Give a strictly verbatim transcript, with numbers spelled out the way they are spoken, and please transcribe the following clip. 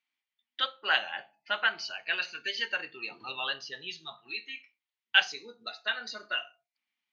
Tot plegat fa pensar que l'estratègia territorial del valencianisme polític ha sigut bastant encertada.